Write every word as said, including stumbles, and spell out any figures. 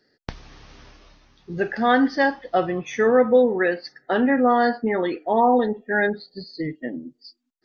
The concept of insurable risk underlies nearly all insurance decisions.